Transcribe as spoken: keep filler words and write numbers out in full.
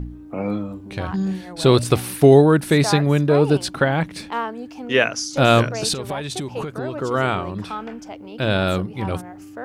Oh. Okay. So it's the forward-facing window that's cracked? Um, you can yes. Um, so if I just do a quick look around, really um, you know,